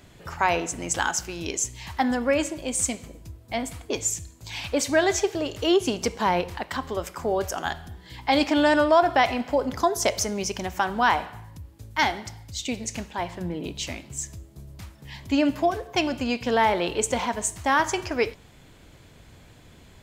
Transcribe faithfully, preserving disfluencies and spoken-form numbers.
craze in these last few years. And the reason is simple, and it's this. It's relatively easy to play a couple of chords on it, and you can learn a lot about important concepts in music in a fun way. And students can play familiar tunes. The important thing with the ukulele is to have a starting curriculum